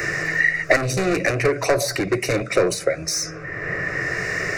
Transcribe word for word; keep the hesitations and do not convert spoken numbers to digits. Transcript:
And he and Tchaikovsky became close friends.